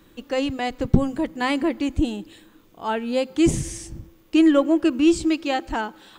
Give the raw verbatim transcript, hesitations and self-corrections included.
कई महत्वपूर्ण घटनाएं घटी थीं और ये किस किन लोगों के बीच में किया था